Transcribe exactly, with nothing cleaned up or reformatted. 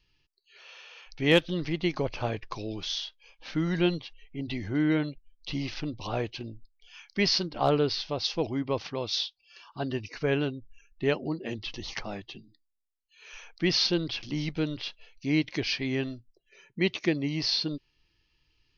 Werden wie die Gottheit groß, fühlend in die Höhen, Tiefen, Breiten, wissend alles, was vorüberfloss an den Quellen der Unendlichkeiten. Wissend, liebend, geht geschehen, mit Genießen